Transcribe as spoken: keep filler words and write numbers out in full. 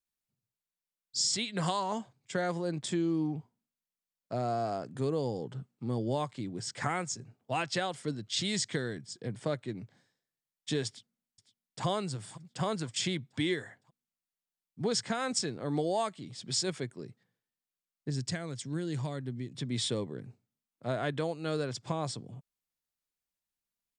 Seton Hall traveling to uh, good old Milwaukee, Wisconsin. Watch out for the cheese curds and fucking just tons of tons of cheap beer. Wisconsin or Milwaukee specifically is a town that's really hard to be to be sober in. I, I don't know that it's possible.